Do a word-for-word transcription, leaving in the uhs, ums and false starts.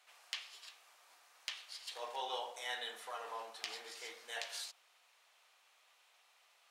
So I'll put a little N in front of them to indicate next.